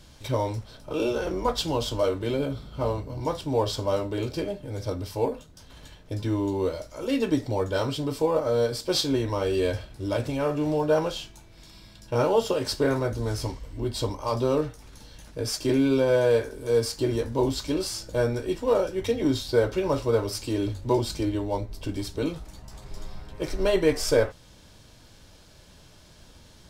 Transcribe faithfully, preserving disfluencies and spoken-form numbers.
become a much more survivability, have much more survivability than it had before, and do a little bit more damage than before. Uh, especially my uh, lightning arrow do more damage. And I also experimented with some with some other uh, skill uh, uh, skill bow skills, and it were you can use uh, pretty much whatever skill bow skill you want to this build, maybe except